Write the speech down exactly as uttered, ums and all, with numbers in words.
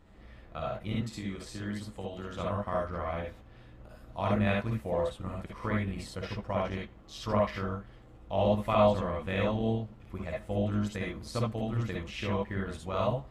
uh, into a series of folders on our hard drive uh, automatically for us. We don't have to create any special project structure. All the files are available. If we had folders, they some folders they would show up here as well.